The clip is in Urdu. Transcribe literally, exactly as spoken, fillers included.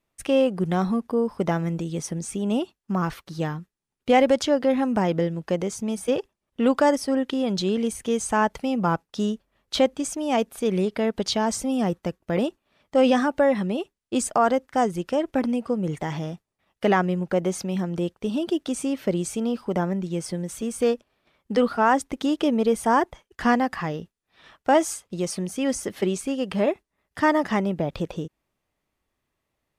اس کے گناہوں کو خداوند یسوع مسیح نے معاف کیا۔ پیارے بچوں، اگر ہم بائبل مقدس میں سے لوکا رسول کی انجیل اس کے ساتویں باب کی چھتیسویں آیت سے لے کر پچاسویں آیت تک پڑھیں تو یہاں پر ہمیں اس عورت کا ذکر پڑھنے کو ملتا ہے۔ کلام مقدس میں ہم دیکھتے ہیں کہ کسی فریسی نے خداوند یسوع مسیح سے درخواست کی کہ میرے ساتھ کھانا کھائے۔ بس یسوع مسیح اس فریسی کے گھر کھانا کھانے بیٹھے تھے۔